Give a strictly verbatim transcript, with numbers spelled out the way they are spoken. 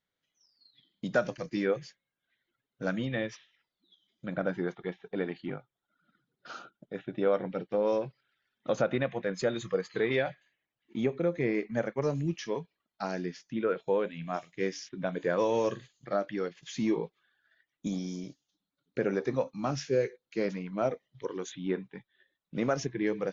y tantos partidos, Lamine es, me encanta decir esto, que es el elegido. Este tío va a romper todo. O sea, tiene potencial de superestrella. Y yo creo que me recuerda mucho al estilo de juego de Neymar, que es gambeteador, rápido, efusivo. Y, pero le tengo más fe que a Neymar por lo siguiente. Neymar se crió en Brasil.